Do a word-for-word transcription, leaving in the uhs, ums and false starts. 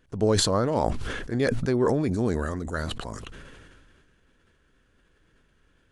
The boy saw it all, and yet they were only going round the grass plot.